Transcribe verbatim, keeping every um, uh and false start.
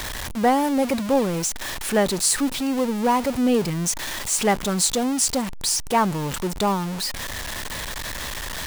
Bare-legged boys flirted sweetly with ragged maidens, slept on stone steps, gambled with dogs.